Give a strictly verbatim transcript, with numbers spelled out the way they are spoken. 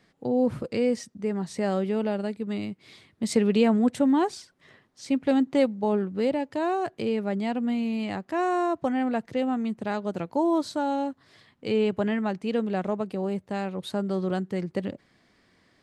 Uf, es demasiado. Yo la verdad que me, me serviría mucho más simplemente volver acá, eh, bañarme acá, ponerme las cremas mientras hago otra cosa, eh, ponerme al tiro la ropa que voy a estar usando durante el, ter-